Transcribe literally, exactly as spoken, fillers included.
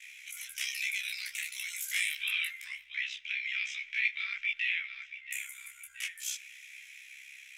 Play me out some paper, I'll be down.